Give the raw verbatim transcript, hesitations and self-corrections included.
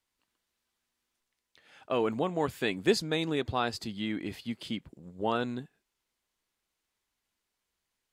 Oh, and one more thing. This mainly applies to you if you keep one